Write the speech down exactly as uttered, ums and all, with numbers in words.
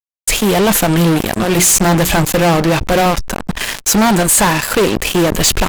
hela familjen och lyssnade framför radioapparaten som hade en särskild hedersplats.